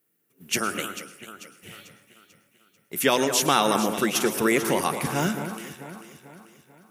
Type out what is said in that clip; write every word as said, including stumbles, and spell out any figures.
journey. If y'all don't smile, I'm going to preach till three o'clock, huh?